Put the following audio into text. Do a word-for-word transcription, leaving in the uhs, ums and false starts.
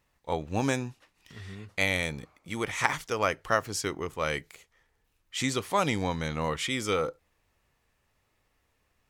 a woman, mm-hmm. and you would have to like preface it with like, she's a funny woman or she's a